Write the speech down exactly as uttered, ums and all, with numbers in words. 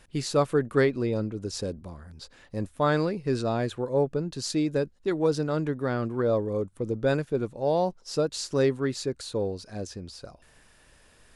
He suffered greatly under the said barns, and finally his eyes were opened to see that there was an underground railroad for the benefit of all such slavery-sick souls as himself.